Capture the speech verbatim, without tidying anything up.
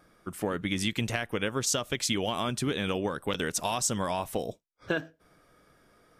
for it, because you can tack whatever suffix you want onto it and it'll work, whether it's awesome or awful.